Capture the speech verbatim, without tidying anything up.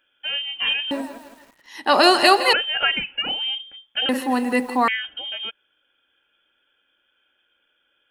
Eu, eu, eu me... telefone decor